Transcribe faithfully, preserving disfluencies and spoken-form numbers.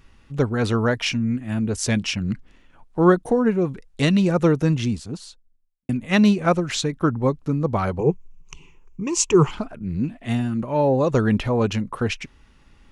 the resurrection and ascension, were recorded of any other than Jesus in any other sacred book than the Bible, Mister Hutton and all other intelligent Christians